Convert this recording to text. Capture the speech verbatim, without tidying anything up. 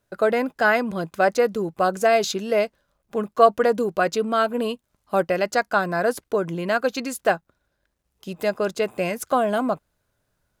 म्हजेकडेन कांय म्हत्वाचे धुवपाक जाय आशिल्ले पूण कपडे धुवपाची मागणी होटॅलाच्या कानारच पडलीना कशी दिसता. कितें करचें तेंच कळना म्हाका.